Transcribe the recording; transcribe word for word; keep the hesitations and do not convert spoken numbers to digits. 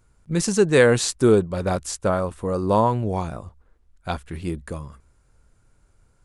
Missus Adair stood by that stile for a long while after he had gone.